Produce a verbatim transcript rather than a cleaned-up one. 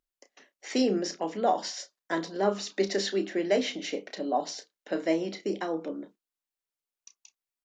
Themes of loss and love's bittersweet relationship to loss pervade the album.